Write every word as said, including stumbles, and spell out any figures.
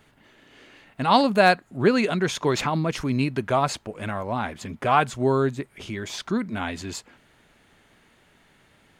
And all of that really underscores how much we need the gospel in our lives. And God's word here scrutinizes